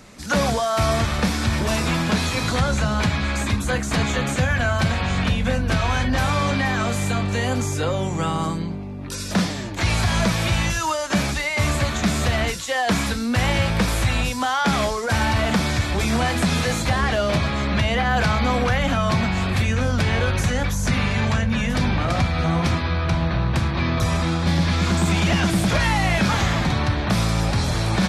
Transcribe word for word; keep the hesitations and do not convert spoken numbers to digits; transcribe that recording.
The wall, when you put your clothes on, seems like such a turn on, even though I know now something's so wrong. These are a few of the things that you say just to make it seem alright. We went to the Scotto, made out on the way home, feel a little tipsy when you moan. See you scream!